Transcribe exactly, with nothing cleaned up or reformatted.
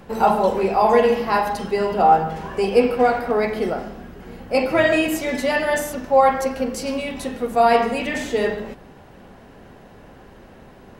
of what we already have to build on, the ICRA curriculum. ICRA needs your generous support to continue to provide leadership